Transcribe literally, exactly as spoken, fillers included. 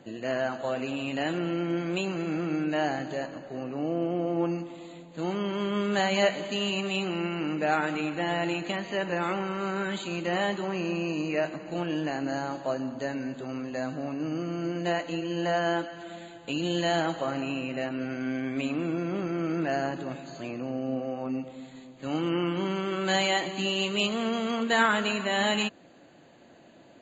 إلا قليلا مما تأكلون ثم يأتي من بعد ذلك سبع شداد يأكل ما قدمتم لهن إلا, إلا قليلا مما تحصنون ثم يأتي من بعد ذلك